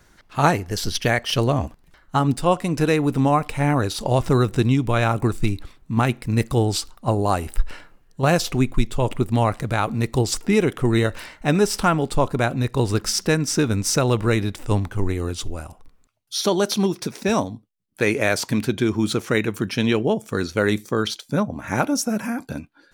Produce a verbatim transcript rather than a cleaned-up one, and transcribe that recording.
Hi, this is Jack Shalom. I'm talking today with Mark Harris, author of the new biography, Mike Nichols, A Life. Last week we talked with Mark about Nichols' theater career, and this time we'll talk about Nichols' extensive and celebrated film career as well. So let's move to film. They ask him to do Who's Afraid of Virginia Woolf for his very first film. How does that happen?